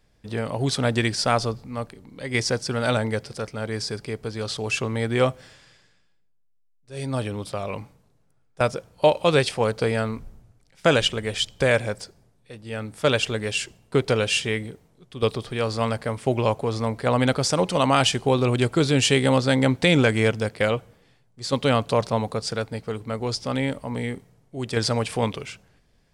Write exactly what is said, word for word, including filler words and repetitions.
A huszonegyedik századnak egész egyszerűen elengedhetetlen részét képezi a social media, de én nagyon utálom. Tehát ad egyfajta ilyen felesleges terhet, egy ilyen felesleges kötelesség tudatot, hogy azzal nekem foglalkoznom kell, aminek aztán ott van a másik oldal, hogy a közönségem az engem tényleg érdekel, viszont olyan tartalmakat szeretnék velük megosztani, ami úgy érzem, hogy fontos.